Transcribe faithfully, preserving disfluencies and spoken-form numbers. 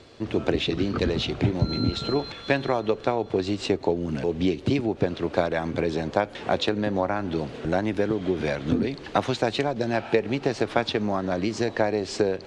președintele și primul ministru pentru a adopta o poziție comună. Obiectivul pentru care am prezentat acel memorandum la nivelul guvernului a fost acela de a ne permite să facem o analiză care să